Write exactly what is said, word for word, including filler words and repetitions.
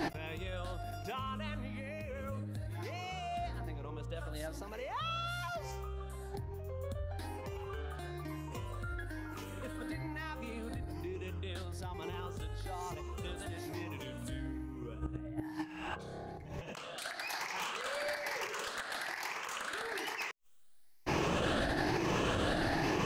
for you, darling, you. Yeah, I think I'd almost definitely have somebody else. If I didn't have you, do do do do, someone else would surely do do do do do.